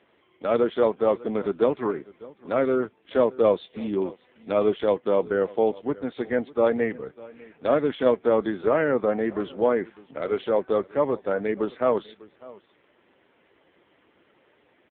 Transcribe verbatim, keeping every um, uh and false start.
Neither shalt thou commit adultery, neither shalt thou steal, neither shalt thou bear false witness against thy neighbor, neither shalt thou desire thy neighbor's wife, neither shalt thou covet thy neighbor's house.